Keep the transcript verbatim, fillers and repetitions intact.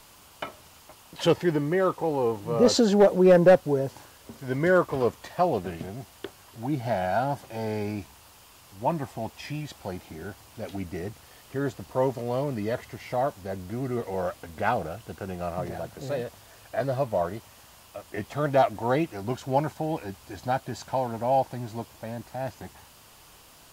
So through the miracle of... Uh, this is what we end up with. Through the miracle of television, we have a wonderful cheese plate here that we did. Here's the provolone, the extra sharp, the Gouda, or Gouda, depending on how you yeah, like to say yeah. it, and the Havarti. Uh, it turned out great. It looks wonderful. It, it's not discolored at all. Things look fantastic.